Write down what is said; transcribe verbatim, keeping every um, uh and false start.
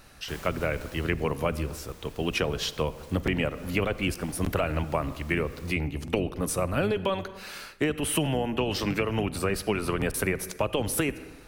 Когда этот Евребор вводился, то получалось, что, например, в Европейском центральном банке берет деньги в долг Национальный банк, и эту сумму он должен вернуть за использование средств. Потом с